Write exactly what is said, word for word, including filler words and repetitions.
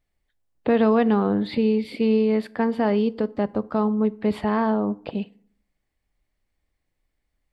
Pero bueno, sí, sí es cansadito, te ha tocado muy pesado, ¿o qué?